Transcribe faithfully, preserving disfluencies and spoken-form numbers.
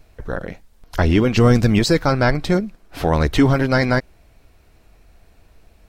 library. Are you enjoying the music on Magnatune? For only two hundred ninety-nine dollars